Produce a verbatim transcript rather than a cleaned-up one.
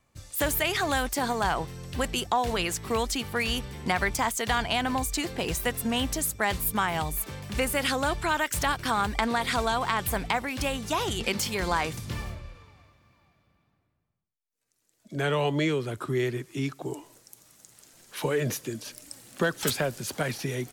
So say hello to hello with the always cruelty-free, never tested on animals toothpaste that's made to spread smiles. Visit hello products dot com and let Hello add some everyday yay into your life. Not all meals are created equal. For instance, breakfast has the spicy egg